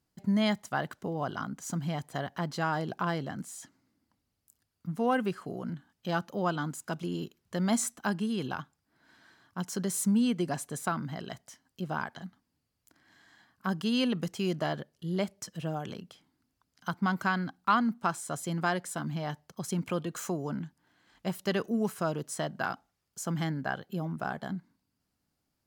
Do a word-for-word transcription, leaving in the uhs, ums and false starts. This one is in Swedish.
ett nätverk på Åland som heter Agile Islands. Vår vision är att Åland ska bli det mest agila, alltså det smidigaste samhället i världen. Agil betyder lättrörlig. Att man kan anpassa sin verksamhet och sin produktion efter det oförutsedda som händer i omvärlden.